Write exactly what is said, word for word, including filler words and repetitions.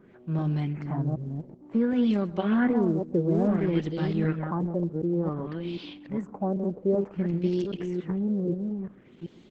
momentum, feeling your body surrounded by your quantum field. This quantum field can be extremely